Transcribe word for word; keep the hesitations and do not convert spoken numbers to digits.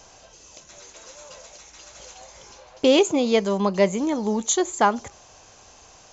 песня еду в магазине лучше санкт